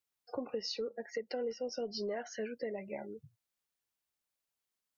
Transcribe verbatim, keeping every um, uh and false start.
Compression acceptant l'essence ordinaire s'ajoute à la gamme.